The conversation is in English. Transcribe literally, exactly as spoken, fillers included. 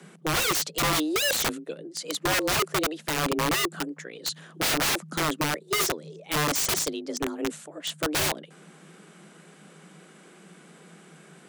Waste in the use of goods is more likely to be found in new countries, where wealth comes more easily and necessity does not enforce frugality.